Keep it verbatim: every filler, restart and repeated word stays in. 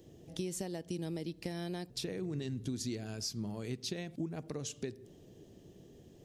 Chiesa latinoamericana. C'è un entusiasmo e c'è una prospettiva